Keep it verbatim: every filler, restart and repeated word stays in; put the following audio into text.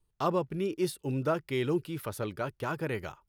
اب اپنی اس عمدہ کیلوں کی فصل کا کیا کرے گا؟